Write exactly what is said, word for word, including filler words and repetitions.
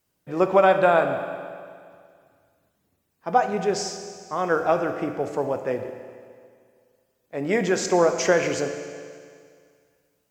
Look what I've done. How about you just honor other people for what they do? And you just store up treasures in